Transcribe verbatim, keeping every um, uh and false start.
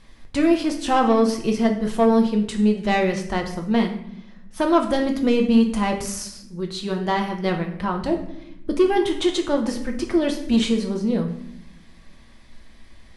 During his travels, it had befallen him to meet various types of men. Some of them it may be types which you and I have never encountered, but even to Chichikov this particular species was new.